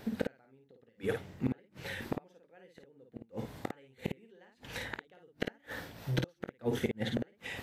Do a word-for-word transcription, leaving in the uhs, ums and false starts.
tratamiento previo, ¿vale? Vamos a tocar el segundo punto. Para ingerirlas hay que adoptar dos precauciones, ¿vale?